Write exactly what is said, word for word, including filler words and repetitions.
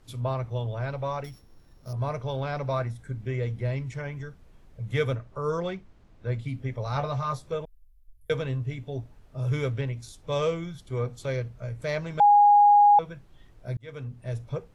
It's a monoclonal antibody. Uh, monoclonal antibodies could be a game changer. Given early, they keep people out of the hospital. Given in people uh, who have been exposed to, a, say, a, a family member of COVID, uh, given as